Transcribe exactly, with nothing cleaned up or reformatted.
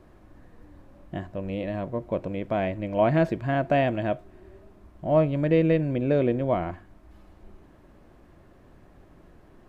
อ่ะตรงนี้นะครับก็กดตรงนี้ไปหนึ่งร้อยห้าสิบห้าแต้มนะครับอ๋อยังไม่ได้เล่นมิลเลอร์เลยนี่หว่า